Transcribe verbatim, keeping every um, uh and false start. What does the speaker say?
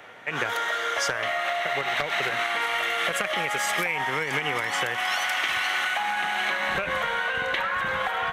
Ender, so that wouldn't help with it. That's acting as a screened room anyway, so. But